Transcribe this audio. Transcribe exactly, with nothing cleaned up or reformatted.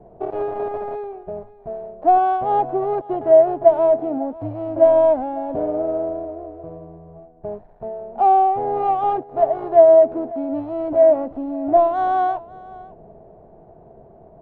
隠していた気持ちがある。 Oh baby 口にできない